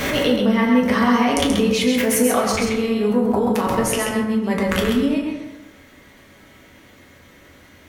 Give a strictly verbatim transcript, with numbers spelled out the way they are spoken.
एक बयान में कहा है कि देश में फंसे ऑस्ट्रेलियाई लोगों को वापस लाने में मदद के लिए